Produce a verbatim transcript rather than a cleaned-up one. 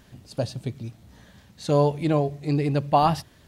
specifically. So, you know, in the, in the past,